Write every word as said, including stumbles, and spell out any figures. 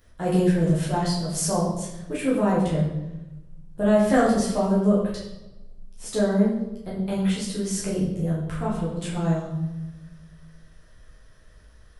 I gave her the flask of salts, which revived her, but I felt as father looked, stern and anxious to escape the unprofitable trial.